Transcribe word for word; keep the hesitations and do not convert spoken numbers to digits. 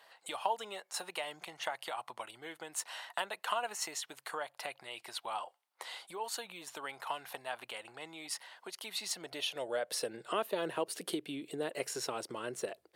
You're holding it so the game can track your upper body movements, and it kind of assists with correct technique as well. You also use the Rincon for navigating menus, which gives you some additional reps and I found helps to keep you in that exercise mindset.